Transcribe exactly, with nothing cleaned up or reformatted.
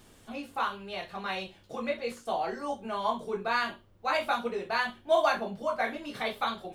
ให้ฟังเนี่ยทำไมคุณไม่ไปสอนลูกน้องคุณบ้างว่าให้ฟังคนอื่นบ้างเมื่อวานผมพูดไปไม่มีใครฟังผม